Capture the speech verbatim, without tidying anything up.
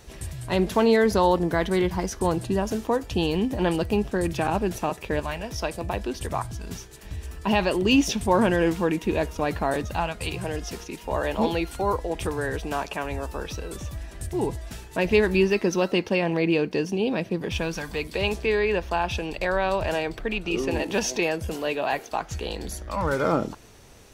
I am twenty years old and graduated high school in two thousand fourteen, and I'm looking for a job in South Carolina so I can buy booster boxes. I have at least four hundred forty-two X Y cards out of eight hundred sixty-four, and only four ultra rares, not counting reverses. Ooh. My favorite music is what they play on Radio Disney. My favorite shows are Big Bang Theory, The Flash, and Arrow, and I am pretty decent Ooh. at Just Dance and Lego Xbox games. Oh, right on.